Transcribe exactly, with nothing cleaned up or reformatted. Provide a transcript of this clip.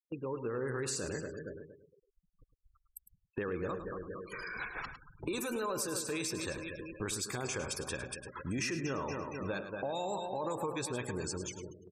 We go to the very, very center. There we go. Even though it says phase detect versus contrast detect, you should know that all autofocus mechanisms